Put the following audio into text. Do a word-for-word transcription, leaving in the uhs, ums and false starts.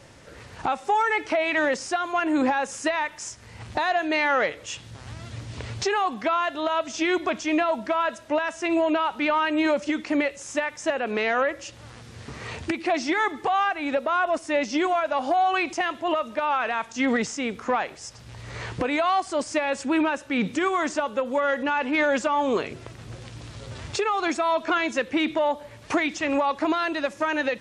A fornicator is someone who has sex at a marriage. Do you know God loves you, but you know God's blessing will not be on you if you commit sex at a marriage? Because your body, the Bible says, you are the holy temple of God after you receive Christ. But he also says we must be doers of the word, not hearers only. Do you know there's all kinds of people preaching, well, come on to the front of the